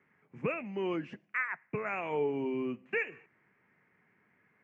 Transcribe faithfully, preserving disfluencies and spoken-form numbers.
Vamos aplaudir!